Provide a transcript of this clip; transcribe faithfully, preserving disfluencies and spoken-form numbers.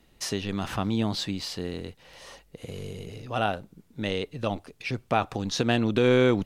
J'ai ma famille en Suisse et, et voilà. Mais donc, je pars pour une semaine ou deux ou